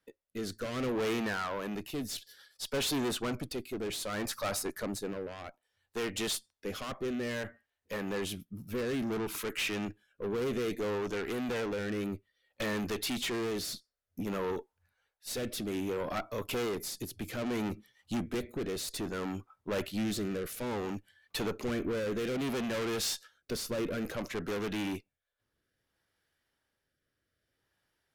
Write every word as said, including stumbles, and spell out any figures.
is gone away now, and the kids, especially this one particular science class that comes in a lot, they're just, they hop in there and there's very little friction. Away they go, they're in there learning, and the teacher is, you know, said to me, you know, okay, it's it's becoming ubiquitous to them, like using their phone, to the point where they don't even notice the slight uncomfortability